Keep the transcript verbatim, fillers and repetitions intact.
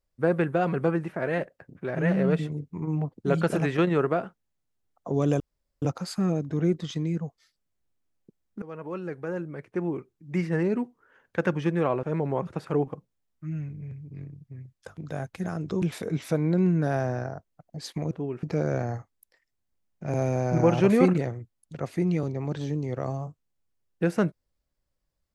بابل بقى، ما البابل دي في العراق، في العراق يا باشا. مم، م- لا كاسا يبقى دي لا. جونيور بقى. ولا لا كاسا دوريدو جانيرو. طب انا بقول لك بدل ما يكتبوا دي جانيرو كتبوا جونيور على فاهم، هم اختصروها. مم، مم، مم. طب ده كده عندهم الف... الفنان آه، اسمه ايه طول. ده؟ نيمار آه جونيور. رافينيا. رافينيا ونيمار جونيور اه. يا اسطى